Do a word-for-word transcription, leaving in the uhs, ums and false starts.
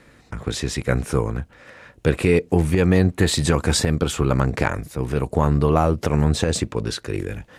a qualsiasi canzone, perché ovviamente si gioca sempre sulla mancanza, ovvero quando l'altro non c'è si può descrivere.